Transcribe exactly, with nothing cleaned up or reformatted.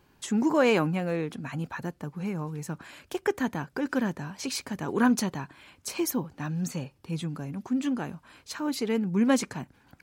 중국어의 영향을 좀 많이 받았다고 해요. 그래서 깨끗하다, 끌끌하다, 씩씩하다, 우람차다, 채소, 남새, 대중가요는 군중가요, 샤워실은 물맞이칸,